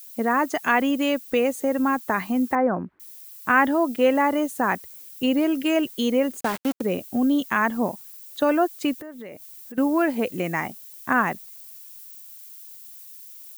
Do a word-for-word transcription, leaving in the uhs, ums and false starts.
ᱨᱟᱡᱽ ᱟᱹᱨᱤ ᱨᱮ ᱯᱮ ᱥᱮᱨᱢᱟ ᱛᱟᱦᱮᱱ ᱛᱟᱭᱚᱢ ᱟᱨᱦᱚᱸ ᱜᱮᱞᱟᱨᱮ ᱥᱟᱴ ᱤᱨᱟᱹᱞᱜᱮᱞ ᱤᱨᱟᱹᱞ ᱥᱟᱹᱦᱤᱛ ᱨᱮ ᱩᱱᱤ ᱟᱨᱦᱚᱸ ᱪᱚᱞᱚᱛ ᱪᱤᱛᱟᱹᱨ ᱨᱮ ᱨᱩᱣᱟᱹᱲ ᱦᱮᱡ ᱞᱮᱱᱟᱭ ᱟᱨ